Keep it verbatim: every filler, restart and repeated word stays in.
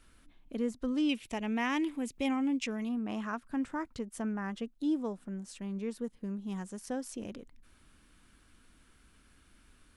It is believed that a man who has been on a journey may have contracted some magic evil from the strangers with whom he has associated.